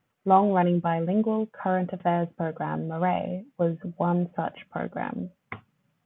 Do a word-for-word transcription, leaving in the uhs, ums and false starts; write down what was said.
Long-running bilingual current affairs program "Marae" was one such program.